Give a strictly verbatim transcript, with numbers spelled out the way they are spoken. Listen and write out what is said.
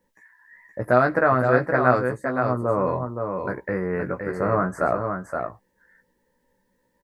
Estaba entre avanzado Estaba y entre escalado, avanzado y esos son escalado, esos son los, los, la- eh, los la- pesos eh, los pesos avanzados. avanzados.